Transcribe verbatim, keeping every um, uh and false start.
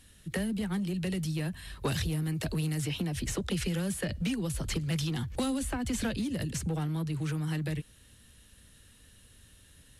تابعا للبلدية وخياما تأوي نازحين في سوق فراس بوسط المدينة. ووسعت إسرائيل الأسبوع الماضي هجومها البري